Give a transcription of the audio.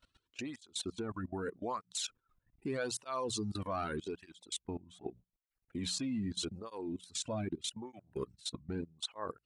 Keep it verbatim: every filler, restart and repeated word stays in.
Jesus is everywhere at once. He has thousands of eyes at his disposal. He sees and knows the slightest movements of men's hearts.